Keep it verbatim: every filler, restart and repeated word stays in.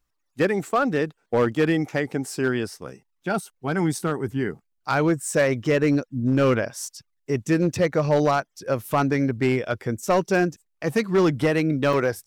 getting funded or getting taken seriously? Jess, why don't we start with you? I would say getting noticed. It didn't take a whole lot of funding to be a consultant. I think really getting noticed